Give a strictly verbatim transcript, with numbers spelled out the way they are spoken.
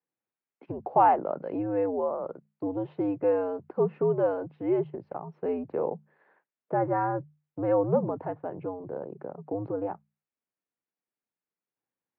挺快乐的，因为我读的是一个特殊的职业学校，所以就大家没有那么太繁重的一个工作量。